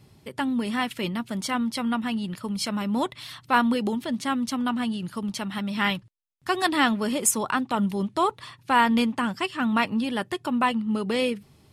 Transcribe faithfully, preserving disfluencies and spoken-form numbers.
sẽ tăng mười hai phẩy năm phần trăm trong năm hai nghìn không trăm hai mươi mốt và mười bốn phần trăm trong năm hai nghìn không trăm hai mươi hai. Các ngân hàng với hệ số an toàn vốn tốt và nền tảng khách hàng mạnh như là Techcombank, em bê